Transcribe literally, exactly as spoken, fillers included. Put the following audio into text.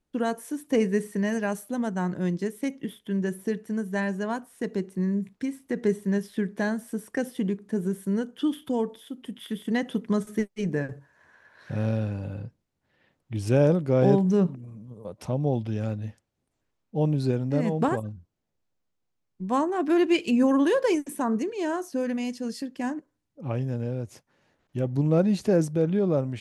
Suratsız teyzesine rastlamadan önce set üstünde sırtını zerzevat sepetinin pis tepesine sürten sıska sülük tazısını tuz tortusu tütsüsüne tutmasıydı. Ee, güzel, gayet Oldu. tam oldu yani. On üzerinden Evet, on bak puan. valla böyle bir yoruluyor da insan değil mi ya söylemeye çalışırken? Aynen, evet. Ya bunları işte ezberliyorlarmış.